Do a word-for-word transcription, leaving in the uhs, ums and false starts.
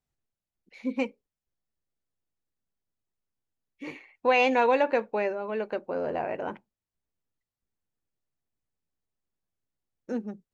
Bueno, hago lo que puedo, hago lo que puedo, la verdad. Ujú.